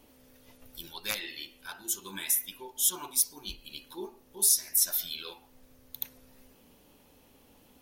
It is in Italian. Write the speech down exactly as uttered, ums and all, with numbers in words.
I modelli ad uso domestico sono disponibili con o senza filo.